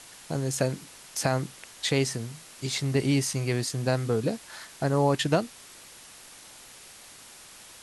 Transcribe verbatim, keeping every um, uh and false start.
Hani sen sen şeysin, işinde iyisin gibisinden böyle. Hani o açıdan